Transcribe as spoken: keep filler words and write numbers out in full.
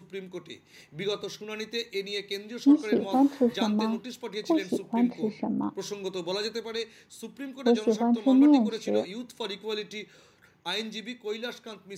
Supreme কোর্টে। বিগত শুনানিতে এ নিয়ে কেন্দ্রীয় সরকারের মত জানতে নোটিশ পাঠিয়েছিলেন সুপ্রিম কোর্ট। প্রসঙ্গত বলা যেতে পারে, সুপ্রিম কোর্টে জনস্বার্থ মামলাটি করেছিল ইউথ ফর ইকুয়ালিটি আইনজীবী কৈলাসকান্ত